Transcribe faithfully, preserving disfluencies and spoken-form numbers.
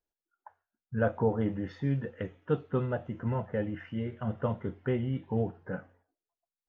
La Corée du Sud est automatiquement qualifiée en tant que pays hôte.